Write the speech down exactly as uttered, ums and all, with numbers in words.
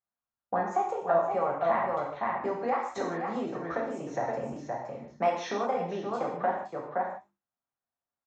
When setting up your account, you'll be asked to review the privacy settings. Make sure they meet your preferences.